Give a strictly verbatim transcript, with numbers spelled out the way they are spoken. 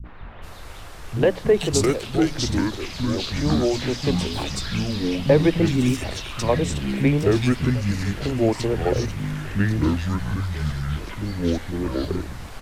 Let's take a look at water filters or pure water filters. Everything you need to start it, clean it, everything you need to water it, clean everything you need to water it.